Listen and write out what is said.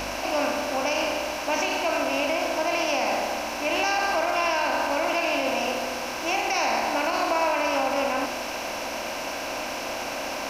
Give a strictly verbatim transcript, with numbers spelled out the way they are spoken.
உடை, வசிக்கும் வீடு முதலிய எல்லா பொருள பொருள்களிலுமே இந்த மனோபாவனையோடு நம்